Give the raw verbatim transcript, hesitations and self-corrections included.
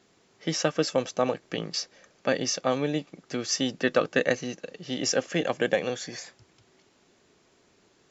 he suffers from stomach pains but is unwilling to see the doctor as he he is afraid of the diagnosis